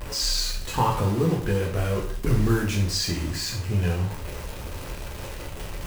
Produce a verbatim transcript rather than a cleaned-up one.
Let's talk a little bit about emergencies, you know.